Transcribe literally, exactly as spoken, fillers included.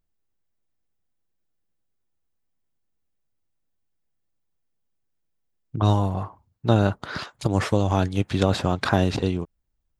哦，那这么说的话，你比较喜欢看一些有